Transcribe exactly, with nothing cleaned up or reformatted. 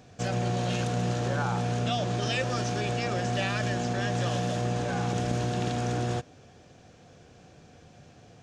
Except for the label. Yeah. No, the label is free too. His dad and his friends also.